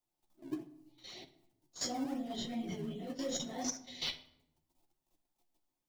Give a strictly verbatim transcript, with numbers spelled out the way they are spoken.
Son unos veinte minutos más